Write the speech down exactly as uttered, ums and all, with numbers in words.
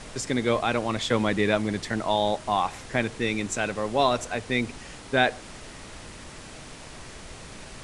just going to go, I don't want to show my data, I'm going to turn all off kind of thing inside of our wallets. I think that